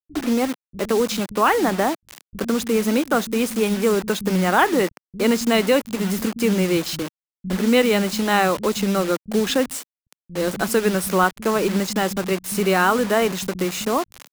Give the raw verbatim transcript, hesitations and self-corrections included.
Например, это очень актуально, да? Потому что я заметила, что если я не делаю то, что меня радует, я начинаю делать какие-то деструктивные вещи. Например, я начинаю очень много кушать, особенно сладкого, или начинаю смотреть сериалы, да, или что-то еще.